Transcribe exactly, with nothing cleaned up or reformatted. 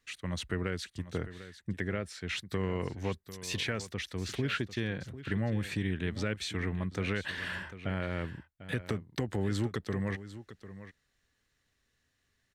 что у нас появляются какие-то интеграции, что вот сейчас то, что вы слышите в прямом эфире или в записи уже в монтаже, это топовый звук, который может